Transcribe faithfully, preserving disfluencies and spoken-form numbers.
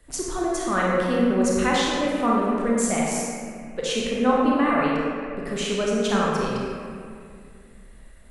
Once upon a time, a king who was passionately fond of a princess, but she could not be married because she was enchanted.